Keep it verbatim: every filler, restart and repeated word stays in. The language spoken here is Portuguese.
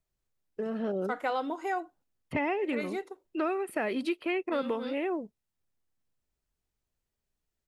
Só Aham. que ela morreu, Sério? acredita? Nossa, e de que que ela Uhum. morreu?